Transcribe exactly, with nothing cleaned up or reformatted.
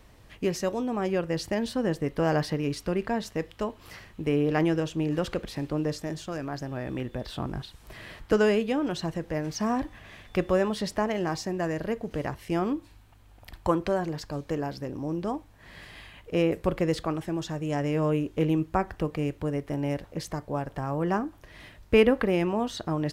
Y el segundo mayor descenso desde toda la serie histórica, excepto del año dos mil dos, que presentó un descenso de más de nueve mil personas. Todo ello nos hace pensar que podemos estar en la senda de recuperación con todas las cautelas del mundo, eh, porque desconocemos a día de hoy el impacto que puede tener esta cuarta ola, pero creemos, aún